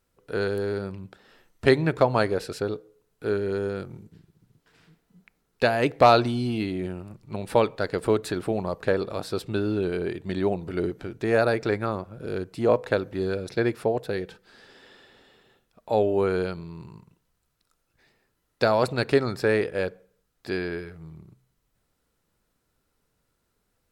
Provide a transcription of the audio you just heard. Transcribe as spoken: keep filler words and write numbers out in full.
Øh, pengene kommer ikke af sig selv. Øh, der er ikke bare lige nogle folk, der kan få et telefonopkald og så smide et millionbeløb. Det er der ikke længere. Øh, de opkald bliver slet ikke foretaget. Og øh, der er også en erkendelse af, at øh,